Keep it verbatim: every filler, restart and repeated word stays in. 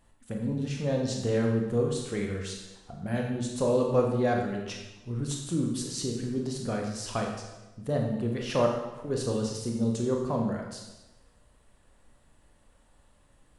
If an Englishman is there with ghost traders, a man who is tall above the average, or who stoops as if he would disguise his height, then give a sharp whistle as a signal to your comrades.